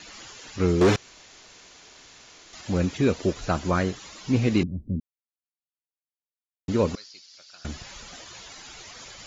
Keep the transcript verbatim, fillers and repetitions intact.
หรือเหมือนเชือกผูกสัตว์ไว้มิให้ดิ้นโยชน์ไว้สิบประการ